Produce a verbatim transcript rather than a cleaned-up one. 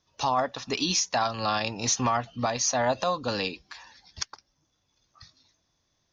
Part of the east town line is marked by Saratoga Lake.